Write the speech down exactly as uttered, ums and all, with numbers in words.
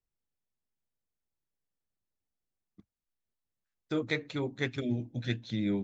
Então, o que é que eu, o que é que eu, o que é que eu